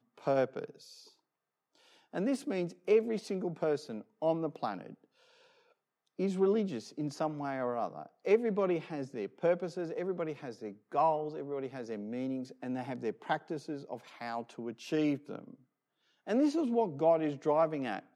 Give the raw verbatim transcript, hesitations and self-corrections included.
purpose. And this means every single person on the planet is religious in some way or other. Everybody has their purposes, everybody has their goals, everybody has their meanings, and they have their practices of how to achieve them. And this is what God is driving at